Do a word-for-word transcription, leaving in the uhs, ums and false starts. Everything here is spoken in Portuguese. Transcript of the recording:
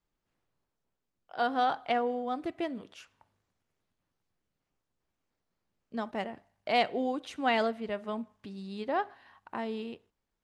Aham, é o antepenúltimo. Não, pera. É, o último ela vira vampira. Aí.